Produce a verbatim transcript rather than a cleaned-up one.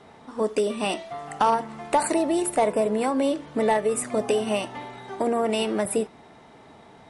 होते हैं और तकरीबी सरगर्मियों में मुलविस होते हैं। उन्होंने मज़ीद